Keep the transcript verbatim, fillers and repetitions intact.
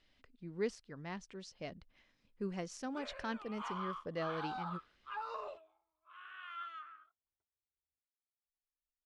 You risk your master's head, who has so much confidence in your fidelity and who